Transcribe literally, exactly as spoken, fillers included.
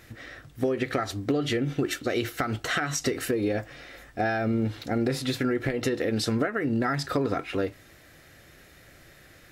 Voyager class Bludgeon, which was a fantastic figure, um, and this has just been repainted in some very, very nice colours actually.